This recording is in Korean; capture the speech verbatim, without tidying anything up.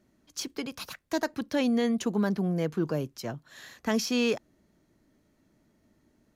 집들이 다닥다닥 붙어있는 조그만 동네에 불과했죠. 당시